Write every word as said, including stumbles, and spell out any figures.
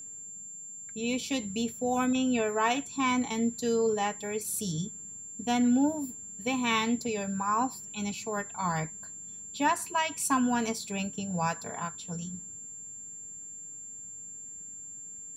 You should be forming your right hand into letter C. Then move the hand to your mouth in a short arc, just like someone is drinking water actually.